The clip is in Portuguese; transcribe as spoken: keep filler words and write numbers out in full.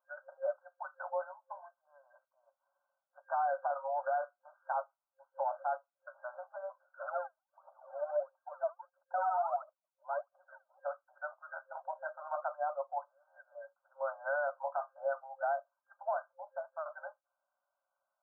Poxa, eu não sou muito de ficar, estar num lugar fechado só, sabe? Eu sempre eu muito mais livre, então tentando projeção, eu posso fazer uma caminhada, uma corrida, de manhã, tomar café, algum lugar. Tipo, olha, você consegue fazer, né?